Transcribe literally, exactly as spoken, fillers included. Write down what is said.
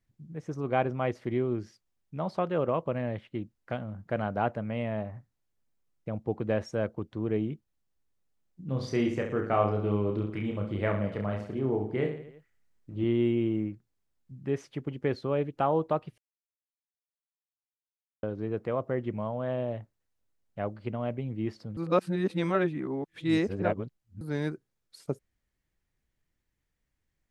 nesses lugares mais frios, não só da Europa, né? Acho que Ca- Canadá também é, tem um pouco dessa cultura aí. Não sei se é por causa do, do clima que realmente é mais frio ou o quê, de desse tipo de pessoa evitar o toque. Às vezes até o aperto de mão é, é algo que não é bem visto. Dos Estados Unidos, وفي Isso, é algo- Estados Unidos